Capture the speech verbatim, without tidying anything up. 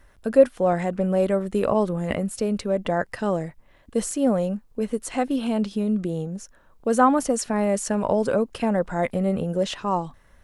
A good floor had been laid over the old one and stained to a dark color. The ceiling, with its heavy hand-hewn beams, was almost as fine as some old oak counterpart in an English hall.